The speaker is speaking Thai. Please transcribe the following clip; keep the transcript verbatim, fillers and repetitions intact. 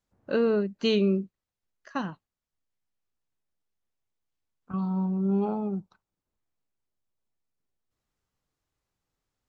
เออจริงค่ะอ๋อ